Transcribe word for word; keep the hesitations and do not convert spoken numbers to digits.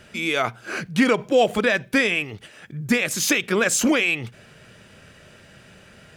Yeah, get up off of that thing. Dance and shake and let's swing.